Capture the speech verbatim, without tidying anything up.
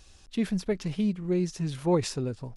Chief Inspector Heat raised his voice a little.